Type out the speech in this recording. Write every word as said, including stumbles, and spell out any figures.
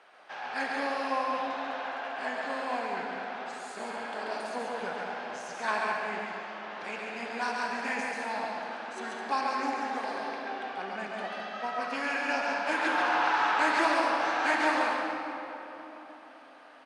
Eccolo! Eccolo! Sotto la sud, scarichi, pennellata di destra, sul paralungo, pallonetto, papà di terra, eccolo! Eccolo! Eccolo!